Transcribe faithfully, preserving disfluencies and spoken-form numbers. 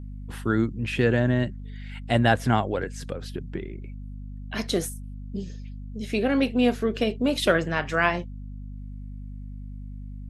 fruit and shit in it, and that's not what it's supposed to be. I just, if you're gonna make me a fruitcake, make sure it's not dry.